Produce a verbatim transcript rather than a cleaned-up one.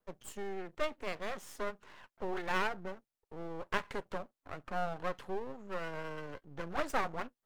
tu t'intéresses au lab, au hackathon, euh, qu'on retrouve euh, de moins en moins